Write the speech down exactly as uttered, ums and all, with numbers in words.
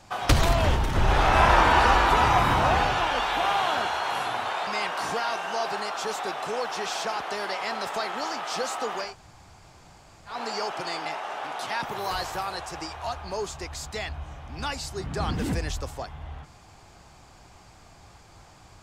Man, crowd loving it. Just a gorgeous shot there to end the fight. Really just the way found the opening and capitalized on it to the utmost extent. Nicely done to finish the fight.